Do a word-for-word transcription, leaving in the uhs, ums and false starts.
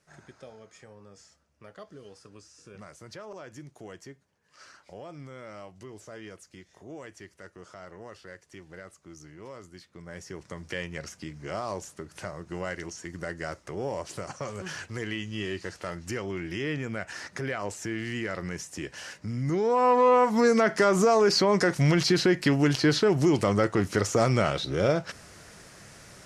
Капитал вообще у нас накапливался в СССР? Да, сначала один котик. Он э, был советский котик, такой хороший, октябрятскую звездочку носил, там пионерский галстук, там говорил всегда готов, там, на линейках там делу Ленина клялся в верности. Но, блин, оказалось, что он как в мальчишеке в мальчише был там такой персонаж, да?